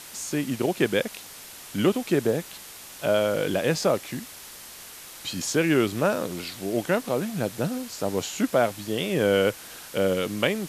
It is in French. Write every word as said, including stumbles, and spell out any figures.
c'est Hydro-Québec, l'Auto-Québec, euh, la S A Q. Puis sérieusement, je vois aucun problème là-dedans. Ça va super bien. Euh, euh, même